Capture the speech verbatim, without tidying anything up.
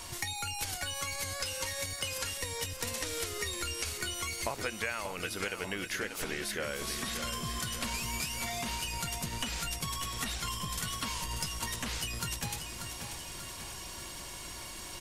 Up and down is a bit of a new trick for these guys.